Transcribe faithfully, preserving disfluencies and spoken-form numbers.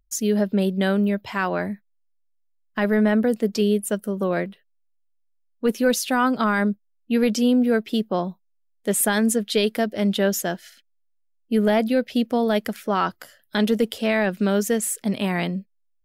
You have made known your power. I remember the deeds of the Lord. With your strong arm, you redeemed your people, the sons of Jacob and Joseph. You led your people like a flock under the care of Moses and Aaron.